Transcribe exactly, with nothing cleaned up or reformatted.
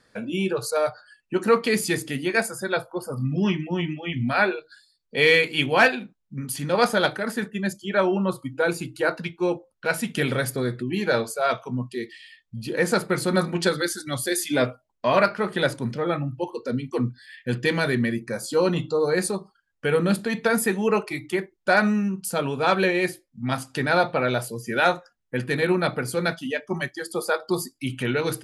salir, o sea, yo creo que si es que llegas a hacer las cosas muy, muy, muy mal, eh, igual, si no vas a la cárcel, tienes que ir a un hospital psiquiátrico casi que el resto de tu vida, o sea, como que y- esas personas muchas veces, no sé si la, ahora creo que las controlan un poco también con el tema de medicación y todo eso, pero no estoy tan seguro que qué tan saludable es, más que nada para la sociedad, el tener una persona que ya cometió estos actos y que luego esté